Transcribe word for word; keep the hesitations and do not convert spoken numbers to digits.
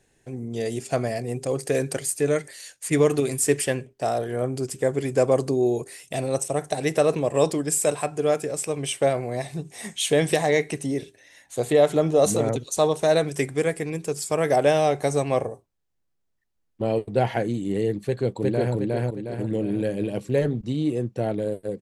ي- يفهمها. يعني انت قلت انترستيلر، في برضو انسبشن بتاع ليوناردو دي كابري ده برضو، يعني انا اتفرجت عليه ثلاث مرات ولسه لحد دلوقتي اصلا مش فاهمه يعني مش فاهم فيه حاجات كتير. ففي افلام دي اصلا ما بتبقى صعبة فعلا، بتجبرك ان انت تتفرج عليها كذا مرة. ما هو ده حقيقي، هي الفكرة كلها انه ال- الافلام دي انت على